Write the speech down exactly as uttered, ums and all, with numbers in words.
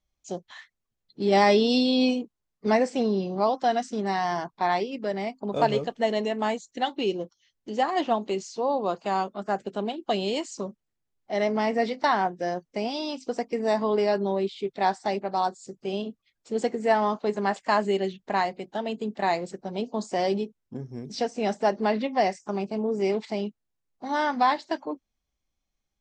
E aí, mas assim, voltando assim na Paraíba, né? Como eu falei, Aham. Campina Grande é mais tranquilo. Já João Pessoa, que é uma cidade que eu também conheço, ela é mais agitada. Tem, se você quiser rolê à noite pra sair pra balada, você tem. Se você quiser uma coisa mais caseira de praia, porque também tem praia, você também consegue. Uhum. Existe assim, é uma cidade mais diversa, também tem museus, tem uma vasta cultura.